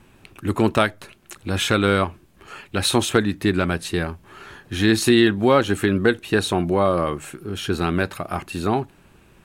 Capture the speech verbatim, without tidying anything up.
Le contact, la chaleur, la sensualité de la matière. J'ai essayé le bois, j'ai fait une belle pièce en bois chez un maître artisan